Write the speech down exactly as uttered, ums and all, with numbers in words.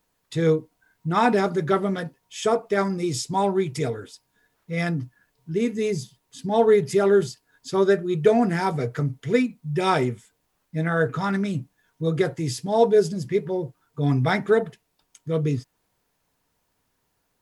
to not have the government shut down these small retailers and leave these small retailers so that we don't have a complete dive in our economy. We'll get these small business people going bankrupt. There'll be